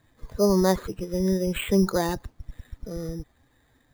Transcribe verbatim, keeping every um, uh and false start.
It's a little messy because it is a shrink wrap. Um,